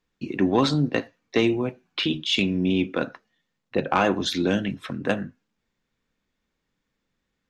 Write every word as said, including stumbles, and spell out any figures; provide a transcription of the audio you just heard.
It wasn't that they were teaching me, but that I was learning from them.